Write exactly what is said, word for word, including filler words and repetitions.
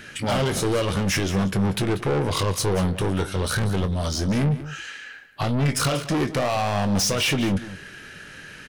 א', תודה לכם שהזמנתם אותי לפה, ואחר צהריים טוב לכם ולמאזינים. אני התחלתי את המסע שלי